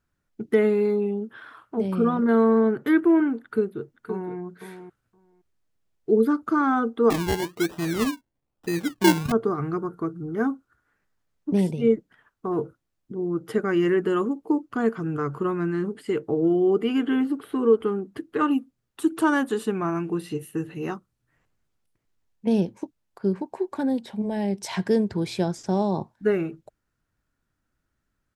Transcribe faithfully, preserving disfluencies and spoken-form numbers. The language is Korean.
네. 어, 네. 그러면 일본 그, 어, 오사카도 안 가봤고 저는 그 네네. 후쿠오카도 안 가봤거든요. 네네. 혹시 어, 뭐 제가 예를 들어 후쿠오카에 간다 그러면은 혹시 어디를 숙소로 좀 특별히 추천해 주실 만한 곳이 있으세요? 네, 후, 그 후쿠오카는 정말 작은 도시여서 네.